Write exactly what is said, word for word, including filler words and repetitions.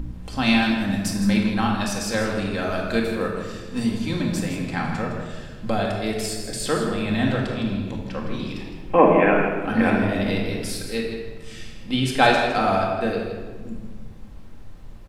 plan, and it's maybe not necessarily uh, good for the humans they encounter, but it's certainly an entertaining book to read. Oh yeah. I mean, yeah. It, it's it. These guys, uh, the